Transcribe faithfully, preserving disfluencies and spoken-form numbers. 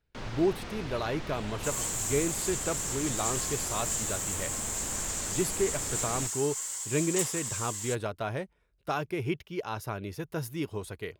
بوتھٹی لڑائی کا مشق گیند سے ٹپ ہوئی لانس کے ساتھ کی جاتی ہے، جس کے اختتام کو رنگنے سے ڈھانپ دیا جاتا ہے تاکہ ہٹ کی آسانی سے تصدیق ہو سکے۔